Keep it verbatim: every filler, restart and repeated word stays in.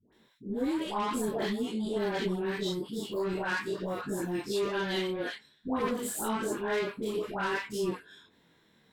really awesome that you even like mentioned keep going back to books and like you're running like, oh, this is awesome, I think back to